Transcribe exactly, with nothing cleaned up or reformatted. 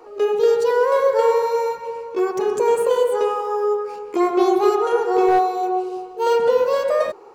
On vit bien heureux en toutes saisons, comme les amoureux.